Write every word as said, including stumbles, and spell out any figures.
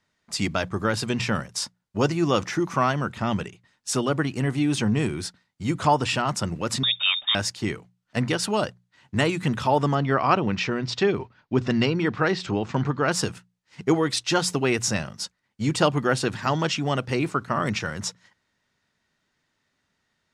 To you by Progressive Insurance. Whether you love true crime or comedy, celebrity interviews or news, you call the shots on what's in your S Q. And guess what? Now you can call them on your auto insurance too with the Name Your Price tool from Progressive. It works just the way it sounds. You tell Progressive how much you want to pay for car insurance.